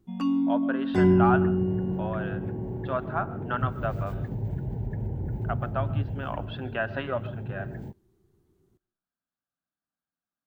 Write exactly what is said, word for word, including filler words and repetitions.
Operation लाल, और चौथा none of the above. आप बताओ कि इसमें ऑप्शन क्या है, सही ऑप्शन क्या है?